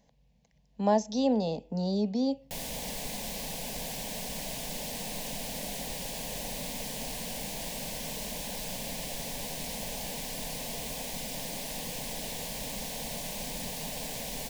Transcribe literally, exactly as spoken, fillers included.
мозги мне не еби.